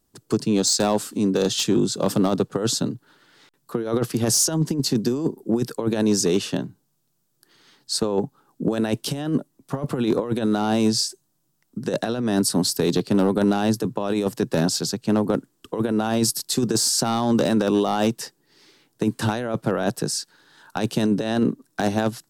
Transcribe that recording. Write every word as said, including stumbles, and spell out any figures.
putting yourself in the shoes of another person. Choreography has something to do with organization. So when I can properly organize the elements on stage, I can organize the body of the dancers, I can orga- organize to the sound and the light, the entire apparatus. I can then, I have